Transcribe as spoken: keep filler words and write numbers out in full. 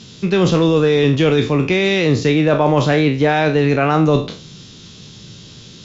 Un saludo de Jordi Folqué. Enseguida vamos a ir ya desgranando